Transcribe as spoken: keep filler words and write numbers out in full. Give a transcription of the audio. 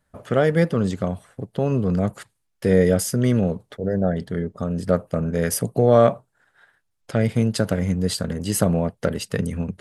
プライベートの時間ほとんどなくて、休みも取れないという感じだったんで、そこは大変っちゃ大変でしたね。時差もあったりして、日本